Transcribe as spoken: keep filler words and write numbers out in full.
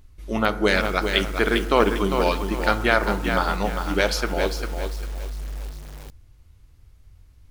Una guerra e i territori coinvolti cambiarono di mano diverse volte.